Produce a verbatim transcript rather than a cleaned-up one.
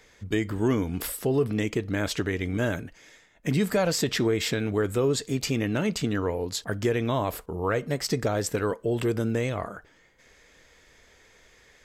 big room full of naked masturbating men. And you've got a situation where those eighteen and nineteen-year-olds are getting off right next to guys that are older than they are.